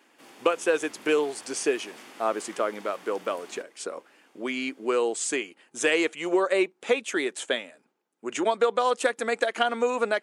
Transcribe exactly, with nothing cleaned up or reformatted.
but says it's Bill's decision. Obviously talking about Bill Belichick. So we will see. Zay, if you were a Patriots fan, would you want Bill Belichick to make that kind of move and that